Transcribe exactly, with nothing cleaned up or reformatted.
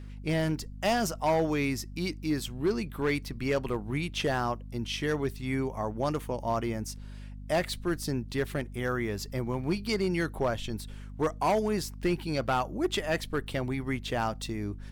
And as always, it is really great to be able to reach out and share with you, our wonderful audience, experts in different areas. And when we get in your questions, we're always thinking about which expert can we reach out to